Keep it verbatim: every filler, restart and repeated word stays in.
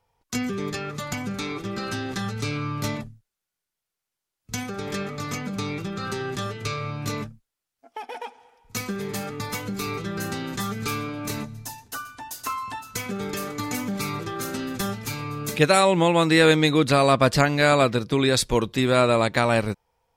Què tal? Molt bon dia, benvinguts a La Patxanga, la tertúlia esportiva de la Cala R T.